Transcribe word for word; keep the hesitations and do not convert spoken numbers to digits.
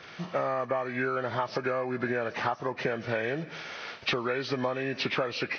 uh, about a year and a half ago, we began a capital campaign to raise the money to try to secure